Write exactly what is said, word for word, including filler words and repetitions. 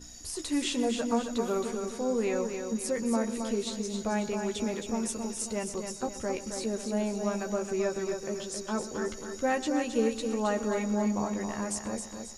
Substitution of the octavo for the folio, and certain modifications in binding which made it possible to stand books upright instead of laying one above the other with edges outward, gradually gave to the library a more modern aspect.